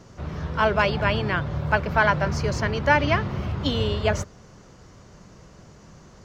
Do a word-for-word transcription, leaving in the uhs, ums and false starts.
el veí veïna pel que fa a l'atenció sanitària i els